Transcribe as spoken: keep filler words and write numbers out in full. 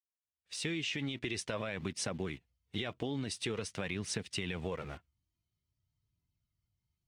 Все еще не переставая быть собой, я полностью растворился в теле ворона.